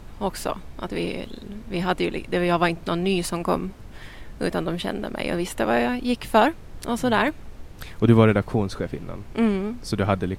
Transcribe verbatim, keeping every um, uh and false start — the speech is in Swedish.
också. Att vi, vi hade ju, jag var inte någon ny som kom, utan de kände mig och visste vad jag gick för och sådär. Och du var redaktionschef innan. Mm. Så du hade